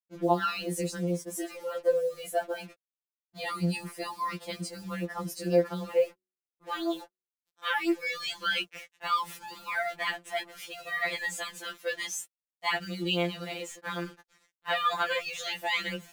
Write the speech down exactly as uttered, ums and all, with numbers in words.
Why? Is there something specific about the movies that, like, you know, you feel more akin to when it comes to their comedy? Well, I really like Elf more, that type of humor, in the sense of, for this, that movie anyways. Um, I don't know, I'm not usually a fan of